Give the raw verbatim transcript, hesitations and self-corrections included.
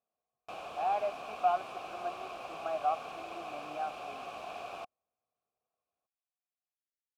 Add S P Balasubramanian to my Rockabilly Mania playlist.